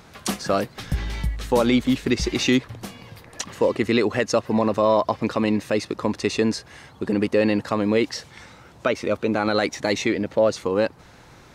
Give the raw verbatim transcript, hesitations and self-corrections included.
So before I leave you for this issue, I thought I'd give you a little heads up on one of our up and coming Facebook competitions we're going to be doing in the coming weeks. Basically, I've been down to Lake today shooting the prize for it.